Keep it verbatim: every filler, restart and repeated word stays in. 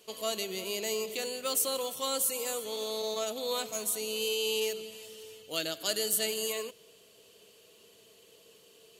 ينقلب إليك البصر خاسئا وهو حسير ولقد زينا